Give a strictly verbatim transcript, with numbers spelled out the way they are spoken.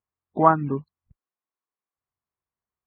¿Cuándo?